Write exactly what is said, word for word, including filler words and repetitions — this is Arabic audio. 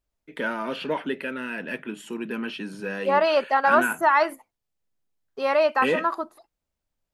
اشرح لك انا الاكل السوري ده ماشي يا ازاي. ريت انا بس انا عايز، يا ريت عشان ايه؟ اخد